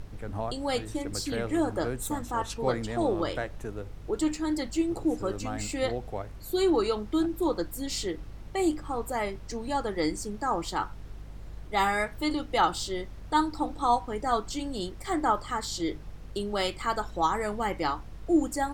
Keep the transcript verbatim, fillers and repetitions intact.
因为天气热的散发出了臭味，我就穿着军裤和军靴，所以我用蹲坐的姿势背靠在主要的人行道上。然而菲利表示，当同袍回到军营看到他时，因为他的华人外表误将